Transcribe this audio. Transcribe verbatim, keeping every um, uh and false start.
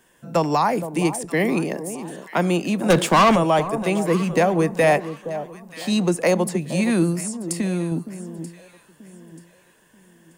the life, the experience. I mean, even the trauma, like the things that he dealt with that he was able to use to